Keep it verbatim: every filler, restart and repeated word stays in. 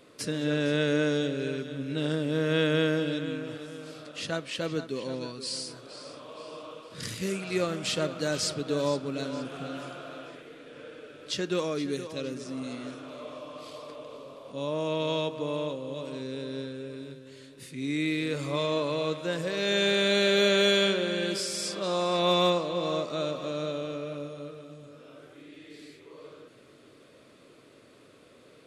شب شب دعاست. خیلی ها امشب دست به دعا بلند میکنن. چه دعایی بهتر از این؟ آبا فی هذه الساعه